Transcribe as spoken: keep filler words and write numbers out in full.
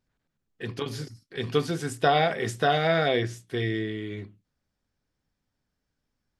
Entonces, entonces está, está, este,